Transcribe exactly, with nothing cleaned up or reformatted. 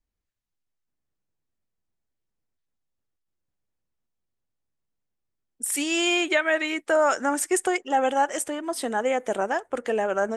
Sí, ya merito. No, es que estoy, la verdad, estoy emocionada y aterrada porque la verdad no